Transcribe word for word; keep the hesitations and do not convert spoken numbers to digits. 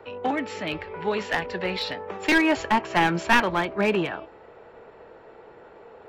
OrdSync voice activation. Sirius X M satellite radio.